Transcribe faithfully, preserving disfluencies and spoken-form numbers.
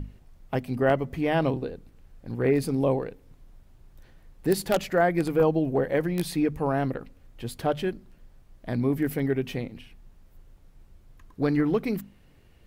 I can grab a piano lid and raise and lower it. This touch drag is available wherever you see a parameter. Just touch it and move your finger to change. When you're looking